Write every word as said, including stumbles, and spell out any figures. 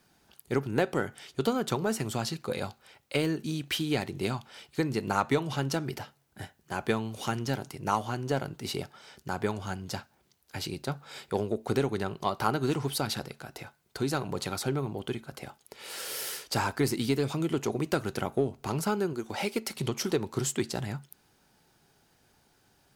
여러분, leper, 이 단어 정말 생소하실 거예요. L-E-P-R인데요. 이건 이제 나병 환자입니다. 네, 나병 환자란 뜻, 나환자란 뜻이에요. 나병 환자. 아시겠죠? 요건 꼭 그대로 그냥 어, 단어 그대로 흡수하셔야 될 것 같아요. 더 이상은 뭐 제가 설명을 못 드릴 것 같아요. 자, 그래서 이게 될 확률도 조금 있다 그러더라고. 방사능 그리고 핵에 특히 노출되면 그럴 수도 있잖아요.